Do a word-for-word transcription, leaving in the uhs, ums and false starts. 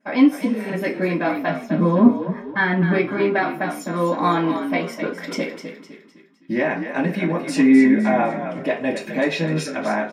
Our Instagram is at Greenbelt Festival, and we're Greenbelt Festival on Facebook too. Yeah, and if you want to um, get notifications about